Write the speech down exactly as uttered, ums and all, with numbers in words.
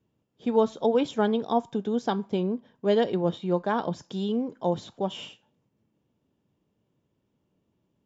He was always running off to do something, whether it was yoga or skiing or squash